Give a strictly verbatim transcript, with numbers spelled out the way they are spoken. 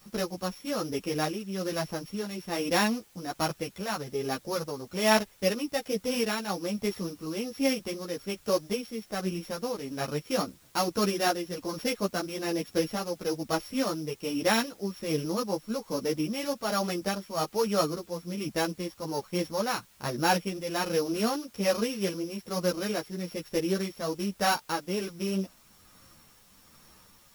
preocupación de que el alivio de las sanciones a Irán, una parte clave del acuerdo nuclear, permita que Teherán aumente su influencia y tenga un efecto desestabilizador en la región. Autoridades del Consejo también han expresado preocupación de que Irán use el nuevo flujo de dinero para aumentar su apoyo a grupos militantes como Hezbollah. Al margen de la reunión, Kerry y el ministro de Relaciones Exteriores saudita Adel bin